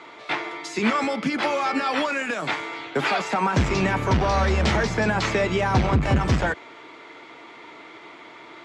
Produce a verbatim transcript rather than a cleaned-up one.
See, normal people, I'm not one of them. The first time I seen that Ferrari in person, I said, yeah, I want that, I'm certain.